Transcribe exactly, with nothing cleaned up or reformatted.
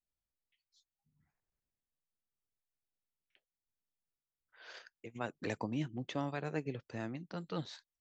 Es ma- la comida es mucho más barata que el hospedamiento entonces.